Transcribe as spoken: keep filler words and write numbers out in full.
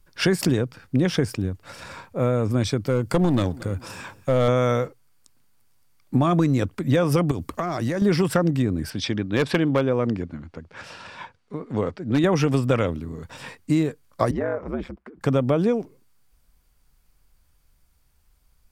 Шесть лет. Мне шесть лет. Значит, коммуналка. Мамы нет. Я забыл. А, я лежу с ангиной с очередной. Я все время болел ангинами. Так. Вот. Но я уже выздоравливаю. И, а я, значит, когда болел...